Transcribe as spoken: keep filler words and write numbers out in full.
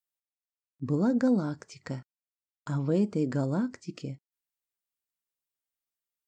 была галактика, а в этой галактике